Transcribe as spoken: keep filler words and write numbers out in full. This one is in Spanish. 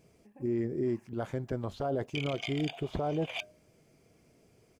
y, y la gente no sale. Aquí no, aquí tú sales